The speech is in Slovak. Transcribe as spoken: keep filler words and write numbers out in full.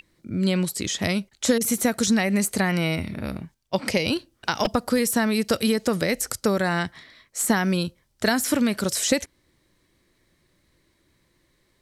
nemusíš, hej. Čo je síce akože na jednej strane uh, OK a opakuje sa mi, je to, je to vec, ktorá sa mi transformuje kroz všetky